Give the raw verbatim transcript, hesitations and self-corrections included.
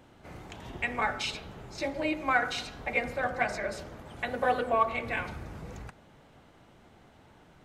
and marched, simply marched against their oppressors, and the Berlin Wall came down.